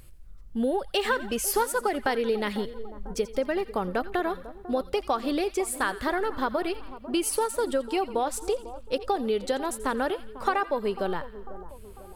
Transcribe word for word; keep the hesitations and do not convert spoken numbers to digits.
ମୁଁ ଏହା ବିଶ୍ୱାସ କରିପାରିଲି ନାହିଁ, ଯେତେବେଳେ କଣ୍ଡକ୍ଟର ମୋତେ କହିଲେ ଯେ ସାଧାରଣ ଭାବରେ ବିଶ୍ୱାସଯୋଗ୍ୟ ବସ୍‌ଟି ଏକ ନିର୍ଜନ ସ୍ଥାନରେ ଖରାପ ହୋଇଗଲା।